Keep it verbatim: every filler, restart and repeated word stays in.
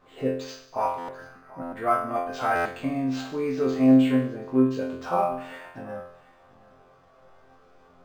hips off. You want to drive them up as high as you can. Squeeze those hamstrings and glutes at the top, and then